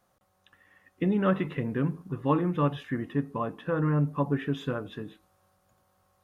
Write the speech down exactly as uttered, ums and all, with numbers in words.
In the United Kingdom, the volumes are distributed by Turnaround Publisher Services.